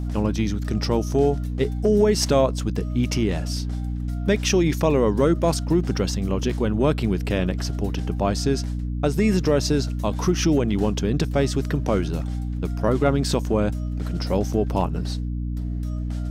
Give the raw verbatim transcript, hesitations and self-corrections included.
technologies with Control four, it always starts with the E T S. Make sure you follow a robust group addressing logic when working with K N X supported devices, as these addresses are crucial when you want to interface with Composer, the programming software for Control four partners.